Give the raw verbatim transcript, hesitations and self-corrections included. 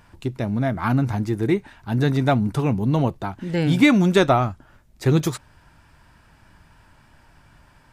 기 때문에 많은 단지들이 안전진단 문턱을 못 넘었다. 네. 이게 문제다. 재건축